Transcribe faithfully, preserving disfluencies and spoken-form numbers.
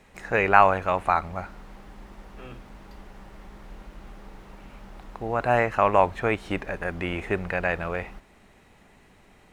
เคยเล่าให้เขาฟังปะกูว่าถ้าให้เขาลองช่วยคิดอาจจะดีขึ้นก็ได้นะเว้ย